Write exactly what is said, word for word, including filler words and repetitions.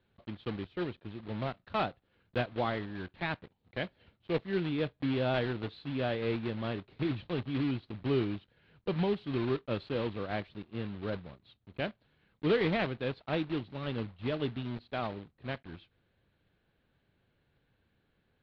somebody's service because it will not cut that wire you're tapping, okay? So if you're the F B I or the C I A, you might occasionally use the blues, but most of the uh, cells are actually in red ones, okay? Well, there you have it. That's Ideal's line of jelly bean-style connectors.